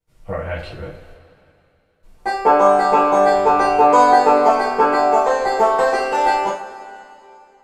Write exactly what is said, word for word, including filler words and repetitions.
are accurate.